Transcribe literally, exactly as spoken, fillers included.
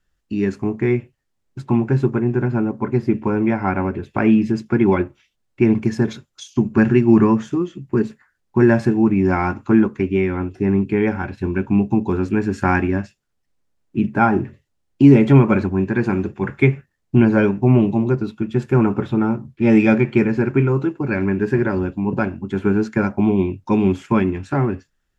Y es como que, es como que súper interesante porque sí pueden viajar a varios países, pero igual tienen que ser súper rigurosos, pues con la seguridad, con lo que llevan, tienen que viajar siempre como con cosas necesarias y tal. Y de hecho me parece muy interesante porque no es algo común como que tú escuches que una persona que diga que quiere ser piloto y pues realmente se gradúe como tal. Muchas veces queda como un, como un sueño, ¿sabes?